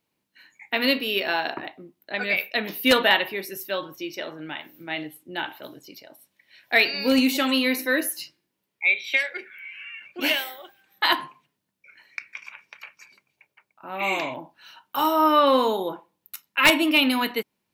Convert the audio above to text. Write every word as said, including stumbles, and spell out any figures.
I'm going to be, uh, I'm okay. going to feel bad if yours is filled with details and mine, mine is not filled with details. All right. Mm. Will you show me yours first? I sure will. Oh. Oh. I think I know what this